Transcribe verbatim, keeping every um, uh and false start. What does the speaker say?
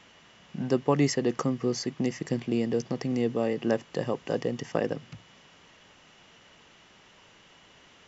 The bodies had decomposed significantly and there was nothing nearby left to help identify them.